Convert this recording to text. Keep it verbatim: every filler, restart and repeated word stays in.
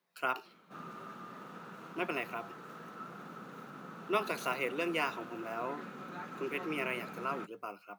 ครับไม่เป็นไรครับนอกจากสาเหตุเรื่องยาของผมแล้วคุณเพชรมีอะไรอยากจะเล่าอีกหรือเปล่าล่ะครับ